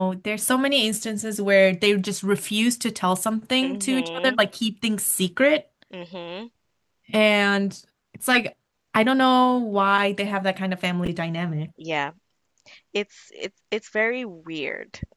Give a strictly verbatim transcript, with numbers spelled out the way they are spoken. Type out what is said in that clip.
Oh, there's so many instances where they just refuse to tell something to each other, Mm-hmm. like keep things secret. Mm-hmm. And it's like, I don't know why they have that kind of family dynamic. Yeah. It's it's it's very weird.